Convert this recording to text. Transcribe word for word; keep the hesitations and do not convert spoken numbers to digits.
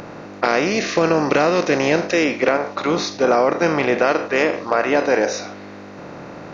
Ahí fue nombrado teniente y Gran Cruz de la Orden Militar de María Teresa.